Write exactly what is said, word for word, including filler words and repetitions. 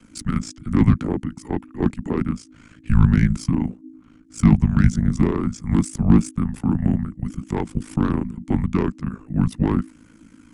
dismissed, and other topics occupied us, he remained so, seldom raising his eyes, unless to rest them for a moment with a thoughtful frown upon the doctor or his wife.